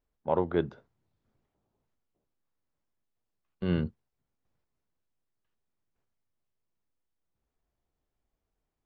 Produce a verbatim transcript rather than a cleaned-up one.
معروف جدا. امم.